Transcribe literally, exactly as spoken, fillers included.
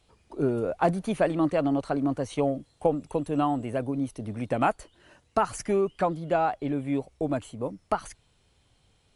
euh, additifs alimentaires dans notre alimentation contenant des agonistes du glutamate, parce que candidats et levures au maximum, parce